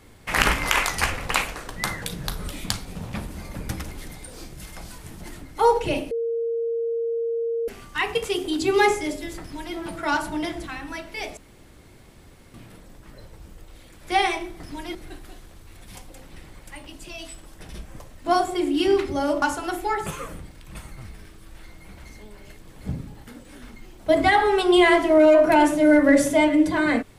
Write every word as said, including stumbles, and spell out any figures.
Okay. I could take each of my sisters, one across one at a time like this. Then, one at I could take both of you, blow across on the fourth string. But that would mean you have to row across the river seven times.